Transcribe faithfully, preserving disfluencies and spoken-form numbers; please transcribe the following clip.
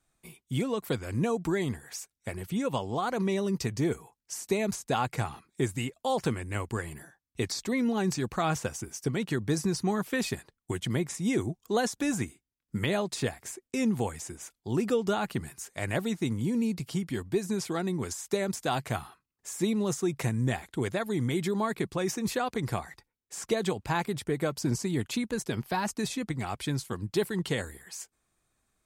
You look for the no-brainers. And if you have a lot of mailing to do, Stamps dot com is the ultimate no-brainer. It streamlines your processes to make your business more efficient, which makes you less busy. Mail checks, invoices, legal documents, and everything you need to keep your business running with Stamps dot com. Seamlessly connect with every major marketplace and shopping cart. Schedule package pickups and see your cheapest and fastest shipping options from different carriers.